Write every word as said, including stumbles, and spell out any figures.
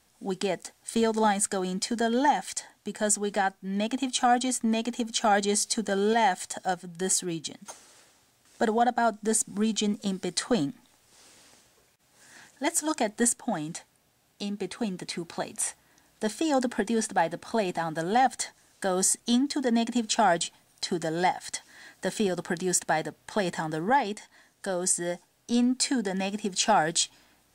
we get field lines going to the left because we got negative charges, negative charges to the left of this region. But what about this region in between? Let's look at this point in between the two plates. The field produced by the plate on the left goes into the negative charge to the left. The field produced by the plate on the right goes into the negative charge